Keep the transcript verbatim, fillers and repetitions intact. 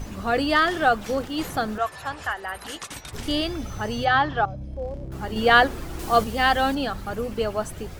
घडियाल र गोही संरक्षणका लागि केन घरियाल र सोन घरियाल अभयारण्यहरू व्यवस्थित